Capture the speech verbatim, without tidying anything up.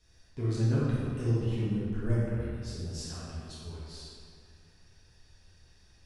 There was a note of ill-humored peremptoriness in the sound of his voice.